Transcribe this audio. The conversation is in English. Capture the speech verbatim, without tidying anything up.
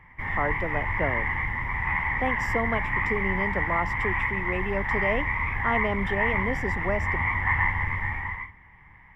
hard to let go. Thanks so much for tuning in to Lost Church Free Radio today. I'm M J, and this is West of